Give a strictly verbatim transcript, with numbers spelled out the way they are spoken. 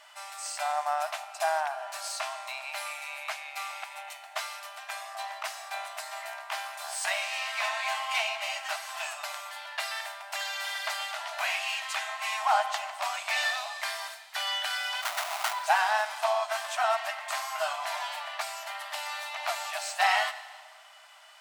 Summertime is so near. Savior, you gave me the clue, the way to be watching for you. Time for the trumpet to blow. Just stand